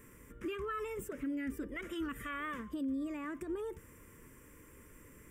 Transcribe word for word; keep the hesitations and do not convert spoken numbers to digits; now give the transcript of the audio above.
เรียกว่าเล่นสุดทำงานสุดนั่นเองล่ะค่ะเห็นนี้แล้วจะไม่